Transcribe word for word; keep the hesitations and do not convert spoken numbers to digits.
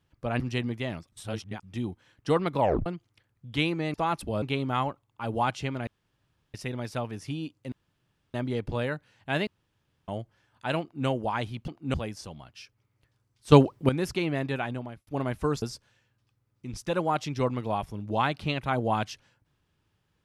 But I'm Jaden McDaniels. So I should do. Jordan McLaughlin, game in, thoughts was, game out, I watch him and I say to myself, is he an N B A player? And I think, no, I don't know why he plays so much. So when this game ended, I know my one of my first is, instead of watching Jordan McLaughlin, why can't I watch